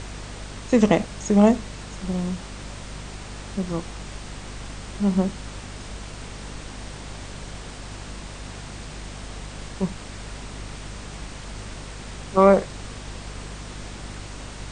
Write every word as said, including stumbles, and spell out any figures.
C'est vrai, c'est vrai, c'est vrai. Mais bon. Mmh mh. Mmh. Ouais.